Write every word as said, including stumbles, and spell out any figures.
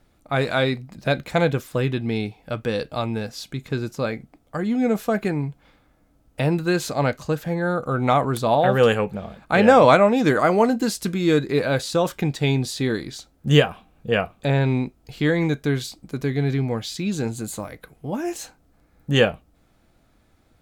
I, I that kind of deflated me a bit on this, because it's like, are you gonna fucking end this on a cliffhanger or not resolve? I really hope not. I yeah. know, I don't either. I wanted this to be a, a self-contained series. Yeah, yeah. And hearing that there's that they're gonna do more seasons, it's like, what? Yeah.